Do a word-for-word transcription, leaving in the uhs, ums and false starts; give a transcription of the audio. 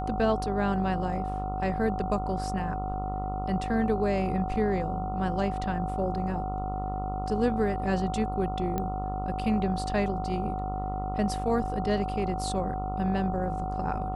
the belt around my life, I heard the buckle snap, and turned away imperial, my lifetime folding up. Deliberate as a duke would do, a kingdom's title deed, henceforth a dedicated sort, a member of the cloud.